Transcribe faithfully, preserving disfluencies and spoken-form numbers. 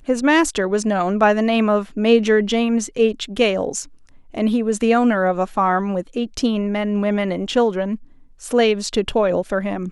His master was known by the name of Major James H. Gales, and he was the owner of a farm with eighteen men, women, and children, slaves to toil for him.